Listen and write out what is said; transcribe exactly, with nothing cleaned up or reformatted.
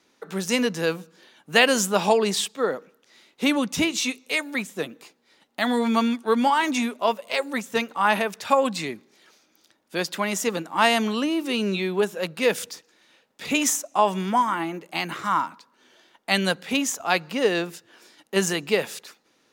representative, that is the Holy Spirit. He will teach you everything and will remind you of everything I have told you. Verse twenty-seven, I am leaving you with a gift, peace of mind and heart. And the peace I give is a gift.